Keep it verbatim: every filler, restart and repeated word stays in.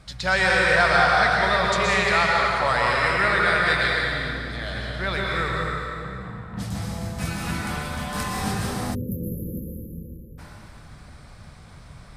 To tell you that we have a heck of a little teenage opera for you. You're really gonna dig it. Yeah, it's really groovy.